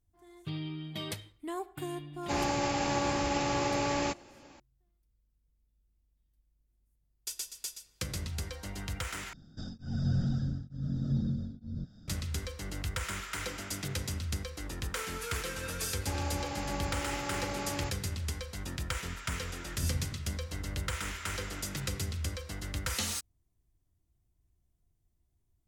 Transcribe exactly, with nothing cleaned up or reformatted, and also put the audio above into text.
No good boy.